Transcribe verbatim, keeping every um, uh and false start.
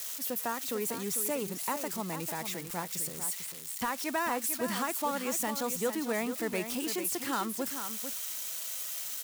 The factories that use safe and ethical manufacturing practices. Pack your bags with high-quality essentials you'll be wearing for vacations to come with